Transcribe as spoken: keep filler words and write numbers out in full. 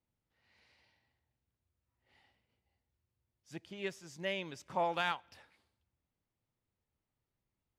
Zacchaeus' name is called out.